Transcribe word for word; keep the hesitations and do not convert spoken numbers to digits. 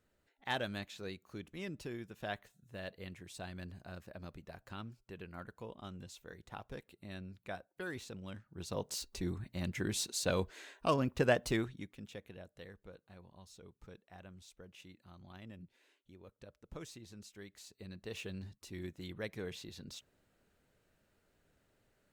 Adam actually clued me into the fact that Andrew Simon of M L B dot com did an article on this very topic and got very similar results to Andrew's. So I'll link to that too. You can check it out there, but I will also put Adam's spreadsheet online, and he looked up the postseason streaks in addition to the regular season streaks.